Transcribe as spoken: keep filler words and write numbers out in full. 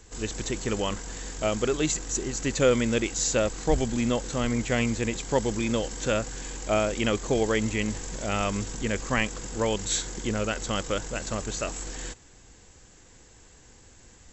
this particular one, um, but at least it's, it's determined that it's uh, probably not timing chains, and it's probably not uh, uh, you know, core engine, um, you know, crank rods, you know, that type of that type of stuff.